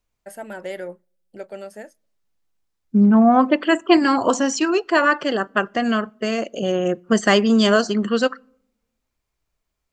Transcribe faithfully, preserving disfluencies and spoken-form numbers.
Casa Madero. ¿Lo conoces? No, ¿qué crees que no? O sea, sí ubicaba que la parte norte, eh, pues hay viñedos, incluso